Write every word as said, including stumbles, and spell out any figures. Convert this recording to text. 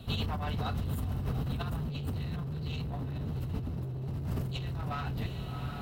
右側には今崎じゅうろくじごふん。入場はじゅう